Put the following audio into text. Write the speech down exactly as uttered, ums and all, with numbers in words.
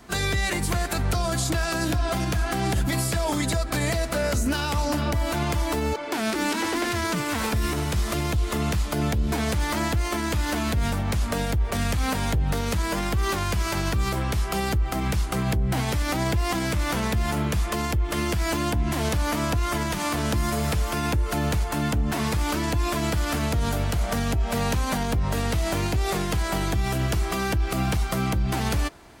Верить в это точно, ведь все уйдет, ты это знал.